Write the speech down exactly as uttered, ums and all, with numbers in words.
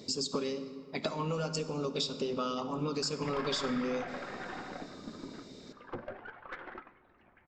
বিশেষ করে একটা অন্য রাজ্যের কোনো লোকের সাথে বা অন্য দেশের কোনো লোকের সঙ্গে